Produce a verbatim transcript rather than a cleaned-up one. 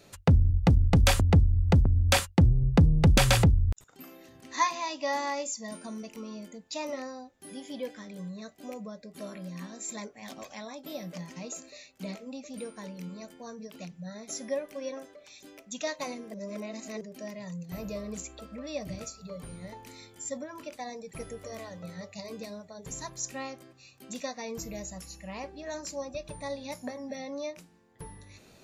Hai hai guys, welcome back to my YouTube channel. Di video kali ini aku mau buat tutorial slime L O L lagi ya guys. Dan di video kali ini aku ambil tema Sugar Queen. Jika kalian penasaran tutorialnya, jangan di skip dulu ya guys videonya. Sebelum kita lanjut ke tutorialnya, kalian jangan lupa untuk subscribe. Jika kalian sudah subscribe, yuk langsung aja kita lihat bahan-bahannya.